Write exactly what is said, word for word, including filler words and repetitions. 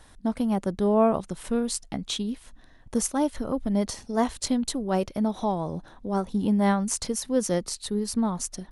knocking at the door of the first and chief. The slave who opened it left him to wait in the hall while he announced his visit to his master.